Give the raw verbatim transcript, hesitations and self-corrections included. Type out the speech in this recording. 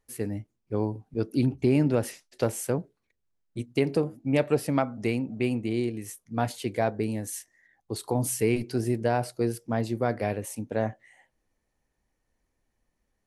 né? Eu, eu entendo a situação e tento me aproximar bem, bem deles, mastigar bem as, os conceitos e dar as coisas mais devagar, assim, para